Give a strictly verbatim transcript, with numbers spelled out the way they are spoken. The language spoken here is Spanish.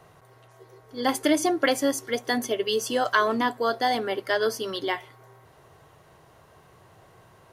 Las tres empresas prestan servicio a una cuota de mercado similar.